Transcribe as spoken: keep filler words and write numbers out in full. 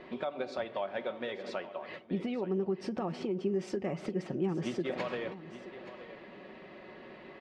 現今嘅世代係個咩嘅世代？以至於我們能夠知道現今嘅世代是個什麼樣的世代。